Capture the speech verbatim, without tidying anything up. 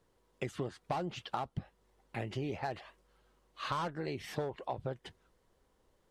It was bunched up, and he had hardly thought of it